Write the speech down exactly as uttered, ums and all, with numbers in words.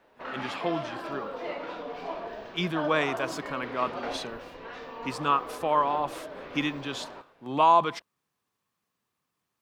and just holds you through it. Either way, that's the kind of God that we serve. He's not far off. He didn't just lob a